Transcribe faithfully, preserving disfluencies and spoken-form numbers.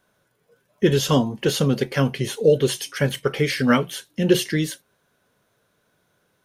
It is home to some of the county's oldest transportation routes, industries.